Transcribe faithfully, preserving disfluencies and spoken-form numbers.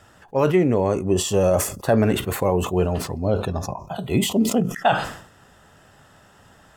Well, I do know it was uh, ten minutes before I was going home from work, and I thought, I'd do something.